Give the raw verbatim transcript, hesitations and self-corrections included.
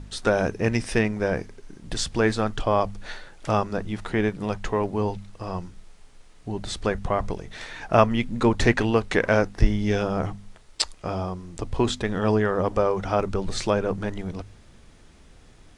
so that anything that displays on top um, that you've created in Electora will um, will display properly. Um, you can go take a look at the uh, um, the posting earlier about how to build a slide out menu in